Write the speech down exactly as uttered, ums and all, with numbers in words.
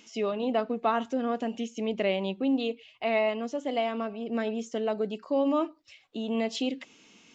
da cui partono tantissimi treni. Quindi, ehm, non so se lei ha ma vi mai visto il lago di Como, in circa